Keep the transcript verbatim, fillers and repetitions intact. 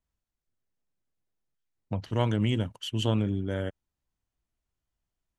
مطروح جميلة خصوصا